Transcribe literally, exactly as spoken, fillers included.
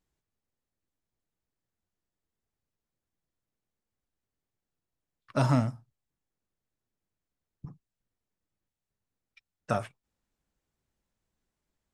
Aham, tá.